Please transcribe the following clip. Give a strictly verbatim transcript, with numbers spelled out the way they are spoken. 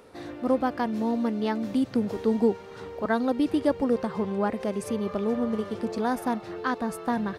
merupakan momen yang ditunggu-tunggu. Kurang lebih tiga puluh tahun warga di sini belum memiliki kejelasan atas tanah